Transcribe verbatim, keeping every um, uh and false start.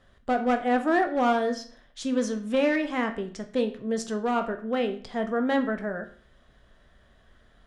But whatever it was, she was very happy to think Mister Robert Waite had remembered her.